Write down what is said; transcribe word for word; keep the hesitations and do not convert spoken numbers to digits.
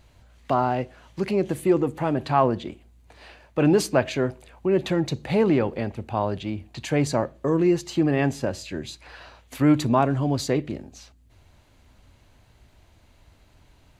by looking at the field of primatology. But in this lecture, we're going to turn to paleoanthropology to trace our earliest human ancestors through to modern Homo sapiens.